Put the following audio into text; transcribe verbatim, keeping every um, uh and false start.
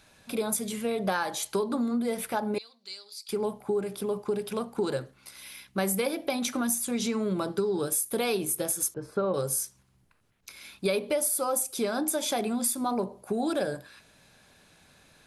Criança de verdade. Todo mundo ia ficar, meu Deus, que loucura, que loucura, que loucura. Mas de repente começa a surgir uma, duas, três dessas pessoas. E aí pessoas que antes achariam isso uma loucura